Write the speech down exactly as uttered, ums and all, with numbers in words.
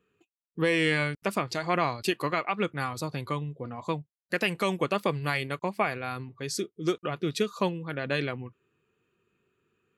Về tác phẩm Trại Hoa Đỏ, chị có gặp áp lực nào do thành công của nó không? Cái thành công của tác phẩm này nó có phải là một cái sự dự đoán từ trước không, hay là đây là một